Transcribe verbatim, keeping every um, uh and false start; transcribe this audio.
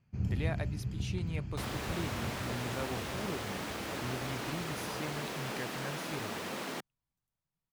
Для обеспечения поступлений на низовом уровне мы внедрили схему инкофинансирования.